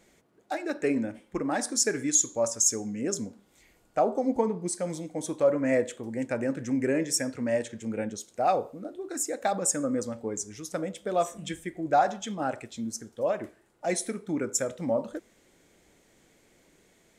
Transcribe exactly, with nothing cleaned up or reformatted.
Ainda tem, né? Por mais que o serviço possa ser o mesmo, tal como quando buscamos um consultório médico, alguém está dentro de um grande centro médico, de um grande hospital, na advocacia acaba sendo a mesma coisa. Justamente pela Sim. dificuldade de marketing do escritório, a estrutura, de certo modo,